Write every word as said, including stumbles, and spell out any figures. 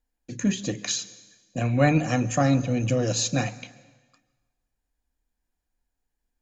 acoustics than when I'm trying to enjoy a snack.